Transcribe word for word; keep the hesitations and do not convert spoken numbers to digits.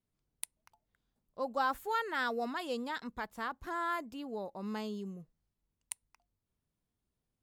Oguafoɔ na wɔma yɛnya mpataa paa di wɔ ɔman yi mu.